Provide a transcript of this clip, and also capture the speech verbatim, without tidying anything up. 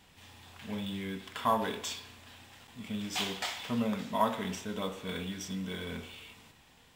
when you carve it, you can use a permanent marker instead of uh, using the